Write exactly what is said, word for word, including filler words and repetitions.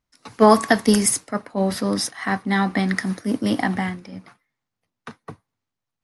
Both of these proposals have now been completely abandoned.